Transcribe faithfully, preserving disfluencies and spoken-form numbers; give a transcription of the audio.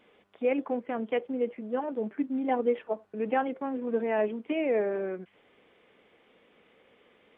qui, elle, concerne quatre mille étudiants, dont plus de mille heures des choix. Le dernier point que je voudrais ajouter, euh,